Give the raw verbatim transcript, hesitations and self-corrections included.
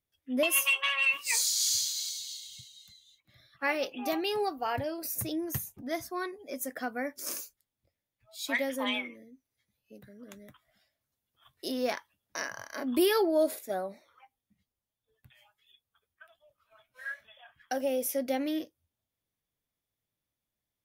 This. Alright, Demi Lovato sings this one. It's a cover. She doesn't own it. He doesn't own it. Yeah. Uh, be a wolf, though. Okay, so Demi...